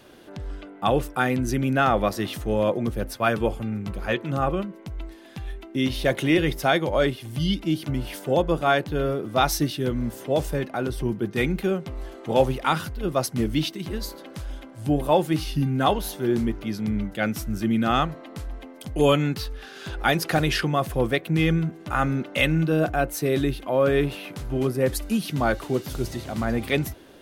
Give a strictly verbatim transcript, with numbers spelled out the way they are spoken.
auf ein Seminar, was ich vor ungefähr zwei Wochen gehalten habe. Ich erkläre, ich zeige euch, wie ich mich vorbereite, was ich im Vorfeld alles so bedenke, worauf ich achte, was mir wichtig ist, worauf ich hinaus will mit diesem ganzen Seminar. Und eins kann ich schon mal vorwegnehmen, am Ende erzähle ich euch, wo selbst ich mal kurzfristig an meine Grenzen